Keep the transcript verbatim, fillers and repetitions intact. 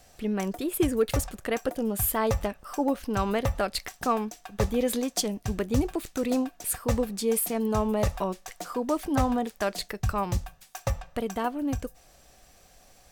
комплименти се излъчва с подкрепата на сайта хубав номер точка ком. Бъди различен, бъди неповторим с хубав джи ес ем номер от хубав номер точка ком. Предаването